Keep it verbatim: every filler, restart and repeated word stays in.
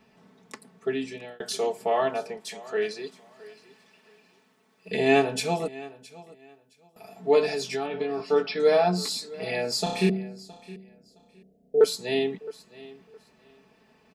Pretty generic so far, nothing too crazy. And until the, uh, what has Johnny been referred to as? And some people, first name,